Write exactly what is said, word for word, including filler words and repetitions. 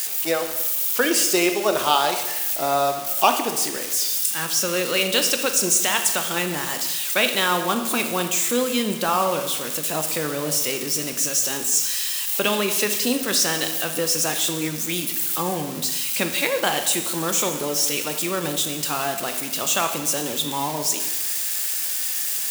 you know, pretty stable and high um, occupancy rates. Absolutely. And just to put some stats behind that, right now one point one trillion dollars worth of healthcare real estate is in existence. But only fifteen percent of this is actually REIT-owned. Compare that to commercial real estate, like you were mentioning, Todd, like retail shopping centers, malls.